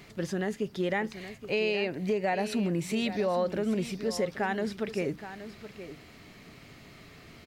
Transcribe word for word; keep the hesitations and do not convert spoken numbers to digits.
personas que quieran, personas que quieran eh, llegar a su municipio, a, a otros municipios cercanos, porque... cercanos porque